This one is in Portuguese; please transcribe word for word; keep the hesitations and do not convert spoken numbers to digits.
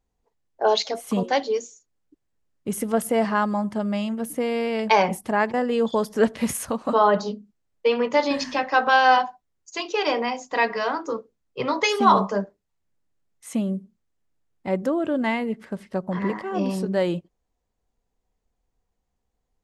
Eu acho que é por Sim. conta disso. E se você errar a mão também, você É, estraga ali o rosto da pessoa. pode. Tem muita gente que acaba sem querer, né? Estragando e não tem Sim, volta. sim. É duro, né? Fica fica Ah, complicado isso é. daí.